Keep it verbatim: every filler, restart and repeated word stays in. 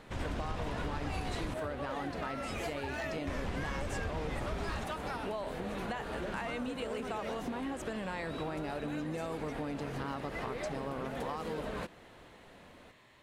The bottle of wine for two for a Valentine's Day dinner, that's over. Well, that I immediately thought, well, if my husband and I are going out and we know we're going to have a cocktail or a bottle of